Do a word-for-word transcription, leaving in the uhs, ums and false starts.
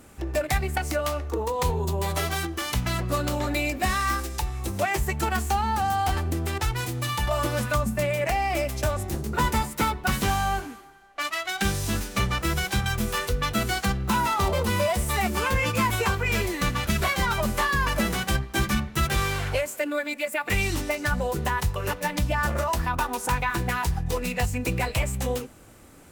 de organización, con unidad, fuerza y corazón, por nuestros derechos, vamos con pasión. ¡Oh! ¡Ese nueve y diez de abril! ¡Ven a votar! Este nueve y diez de abril, ven a votar. Con la planilla roja vamos a ganar. Unidad sindical es cool.